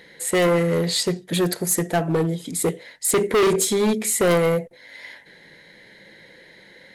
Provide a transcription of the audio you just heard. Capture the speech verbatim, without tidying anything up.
C'est, je, je trouve cet arbre magnifique. C'est, c'est poétique, c'est,